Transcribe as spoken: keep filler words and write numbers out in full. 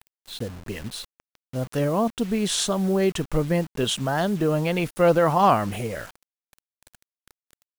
said Binns, "that there ought to be some way to prevent this man doing any further harm here."